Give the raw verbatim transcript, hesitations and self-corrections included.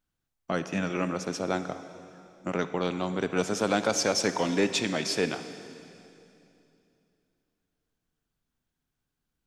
Ay, tiene otro nombre la salsa blanca. No recuerdo el nombre, pero la salsa blanca se hace con leche y maicena.